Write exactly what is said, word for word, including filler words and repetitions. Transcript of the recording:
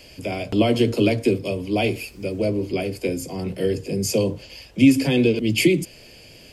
that larger collective of life, the web of life that's on Earth. And so these kind of retreats